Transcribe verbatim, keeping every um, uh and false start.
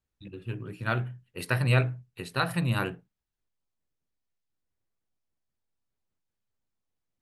El original está genial, está genial.